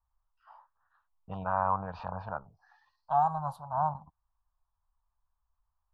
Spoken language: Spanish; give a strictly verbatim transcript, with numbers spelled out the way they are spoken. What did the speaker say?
en la Universidad Nacional. Ah, la nacional.